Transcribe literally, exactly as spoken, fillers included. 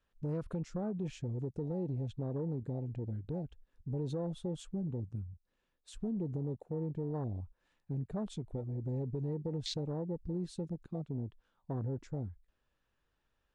They have contrived to show that the lady has not only got into their debt, but has also swindled them, swindled them according to law, and consequently they have been able to set all the police of the continent on her track.